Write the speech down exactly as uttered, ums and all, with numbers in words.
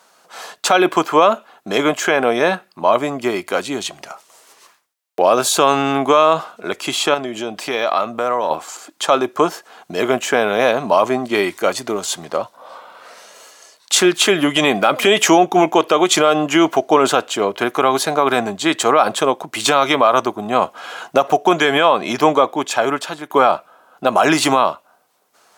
찰리 푸트와 메건 트레이너의 마빈 게이까지 이어집니다. 와트슨과 레키샤 뉴전트의 I'm Better Off, 찰리 푸트, 메건 트레이너의 마빈 게이까지 들었습니다. 칠칠육이 님, 남편이 좋은 꿈을 꿨다고 지난주 복권을 샀죠. 될 거라고 생각을 했는지 저를 앉혀놓고 비장하게 말하더군요. 나 복권 되면 이 돈 갖고 자유를 찾을 거야. 나 말리지 마.